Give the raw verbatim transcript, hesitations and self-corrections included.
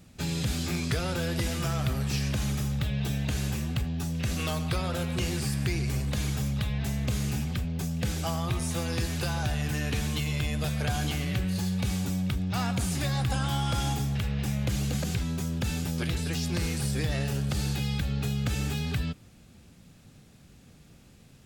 В городе ночь, но город не спит. Он свои тайны ревниво хранит от света. Призрачный свет